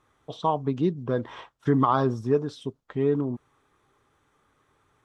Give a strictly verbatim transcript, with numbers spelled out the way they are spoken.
صعب جدا في مع ازدياد السكان